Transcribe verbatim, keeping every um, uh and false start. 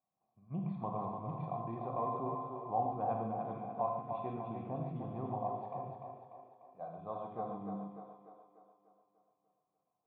Niks, maar dan ook niks aan deze auto, want we hebben een artificiële intelligentie hem helemaal laten scannen. Ja, dus als ik hem